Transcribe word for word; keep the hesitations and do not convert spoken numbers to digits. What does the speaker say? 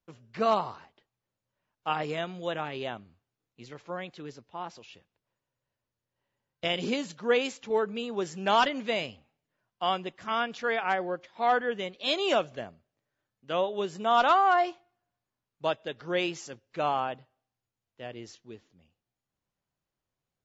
of God, I am what I am. He's referring to his apostleship. And his grace toward me was not in vain. On the contrary, I worked harder than any of them, though it was not I, but the grace of God that is with me.